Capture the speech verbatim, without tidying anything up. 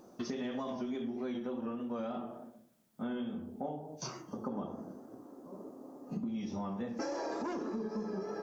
대체 내 마음속에 뭐가 있다고 그러는 거야? 아니, 어? 잠깐만. 기분이 이상한데?